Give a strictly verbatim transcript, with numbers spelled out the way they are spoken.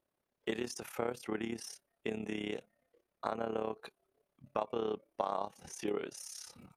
It is the first release in the Analogue Bubble Bath series.